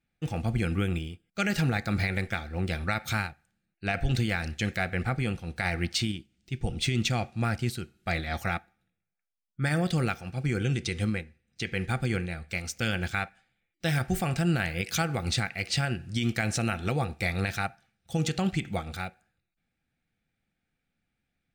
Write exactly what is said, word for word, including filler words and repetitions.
ของภาพยนตร์เรื่องนี้ก็ได้ทำลายกำแพงดังกล่าวลงอย่างราบคาบและพุ่งทะยานจนกลายเป็นภาพยนตร์ของกายริชชี่ที่ผมชื่นชอบมากที่สุดไปแล้วครับแม้ว่าโทนหลักของภาพยนตร์เรื่อง The Gentleman จะเป็นภาพยนตร์แนวแก๊งสเตอร์นะครับแต่หากผู้ฟังท่านไหนคาดหวังฉากแอคชั่นยิงกันสนั่นระหว่างแก๊งนะครับคงจะต้องผิดหวังครับ